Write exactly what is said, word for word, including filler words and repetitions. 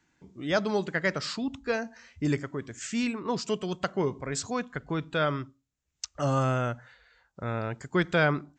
Я думал, это какая-то шутка или какой-то фильм. Ну, что-то вот такое происходит, какой-то... Э, э, какой-то